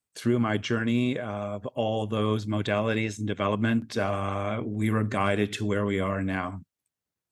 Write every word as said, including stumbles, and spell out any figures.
through my journey of all those modalities and development, uh, we were guided to where we are now.